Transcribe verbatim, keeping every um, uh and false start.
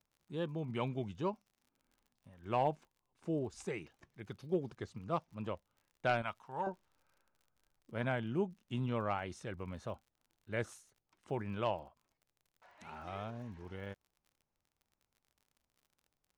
뭐 명곡이죠. Love for Sale 이렇게 두 곡 듣겠습니다. 먼저 Diana Krall When I Look in Your Eyes 앨범에서 Let's Fall in Love. 아, 노래